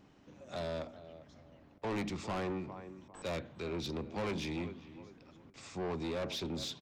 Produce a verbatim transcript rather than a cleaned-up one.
uh, only to find that there is an apology for the absence